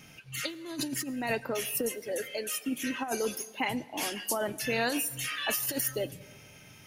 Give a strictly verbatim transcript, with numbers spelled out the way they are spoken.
Emergency medical services in Sleepy Hollow depend on volunteers-assisted